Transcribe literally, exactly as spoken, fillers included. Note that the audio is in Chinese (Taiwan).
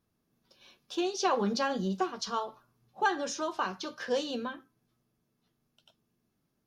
天下文章一大抄，换个说法就可以吗？